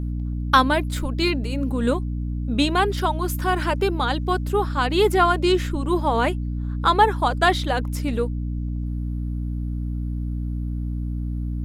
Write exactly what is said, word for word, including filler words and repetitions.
আমার ছুটির দিনগুলো বিমান সংস্থার হাতে মালপত্র হারিয়ে যাওয়া দিয়ে শুরু হওয়ায় আমার হতাশ লাগছিল।